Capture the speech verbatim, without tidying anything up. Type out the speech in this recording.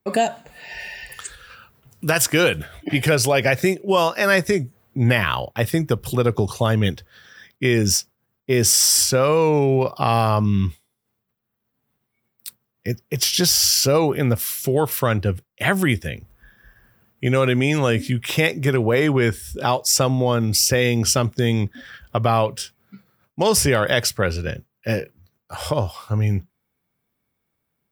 woke up. That's good because like I think well and I think now I think the political climate is is so um it it's just so in the forefront of everything. You know what I mean? Like you can't get away without someone saying something about mostly our ex-president. Uh, oh, I mean